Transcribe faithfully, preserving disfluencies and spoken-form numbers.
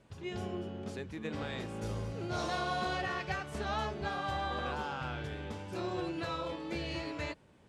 più. Sentite il maestro. No, ragazzo, no.